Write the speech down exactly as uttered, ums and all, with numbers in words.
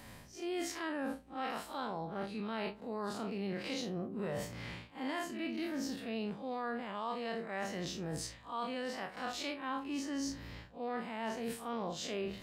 See, it's kind of like a funnel, like you might pour something in your kitchen with. And that's the big difference between horn and all the other brass instruments. All the others have cup-shaped mouthpieces. Horn has a funnel-shaped